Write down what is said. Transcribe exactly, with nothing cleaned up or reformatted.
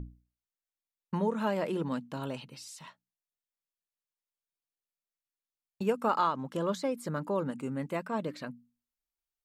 Murhaaja ilmoittaa lehdessä. Joka aamu kello seitsemän kolmekymmentä ja kahdeksan